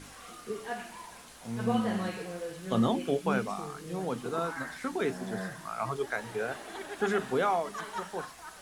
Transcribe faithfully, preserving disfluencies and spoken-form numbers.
可能不会吧，因为我觉得能吃过一次就行了，然后就感觉就是不要之后